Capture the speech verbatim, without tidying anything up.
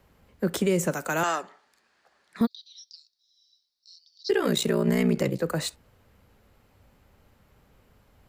の綺麗さだから、本当にもちろん後ろをね見たりとかして